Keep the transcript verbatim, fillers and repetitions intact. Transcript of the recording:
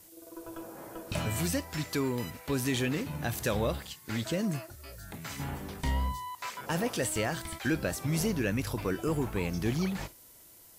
Vous êtes plutôt pause déjeuner, after work, week-end? Avec la Seart, le pass musée de la métropole européenne de Lille,